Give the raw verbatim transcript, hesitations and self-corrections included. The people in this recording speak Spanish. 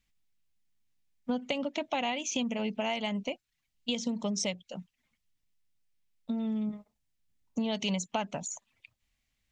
No tengo que parar y siempre voy para adelante y es un concepto. Mm, y no tienes patas.